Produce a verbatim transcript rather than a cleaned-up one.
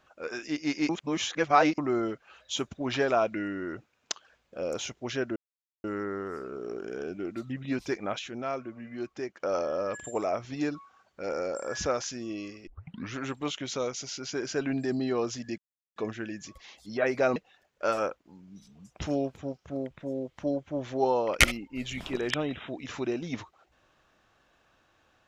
Euh, Et, et, et donc, je travaille sur le, ce projet-là de, euh, ce projet de, de, de- de bibliothèque nationale, de bibliothèque euh, pour la ville. Euh, ça, c'est, je, je pense que ça, ça, c'est c'est- c'est l'une des meilleures idées, comme je l'ai dit. Il y a également euh, pour, pour, pour, pour, pour pouvoir é- éduquer les gens, il faut, il faut des livres.